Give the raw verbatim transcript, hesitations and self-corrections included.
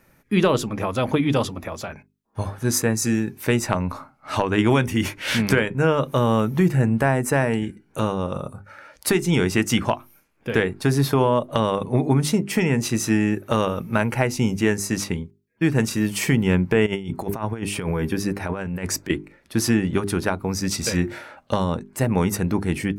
遇到了什么挑战，会遇到什么挑战？哦，这实在是非常好的一个问题。嗯、对，那呃，绿藤大概在呃最近有一些计划。对, 对，就是说，呃，我我们去去年其实呃蛮开心一件事情，绿藤其实去年被国发会选为就是台湾 Next Big， 就是有九家公司其实呃在某一程度可以去